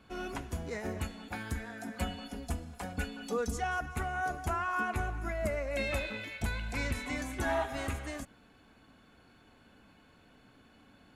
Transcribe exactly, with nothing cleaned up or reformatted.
Yeah. But Jah provide a bread. Is this love? Is this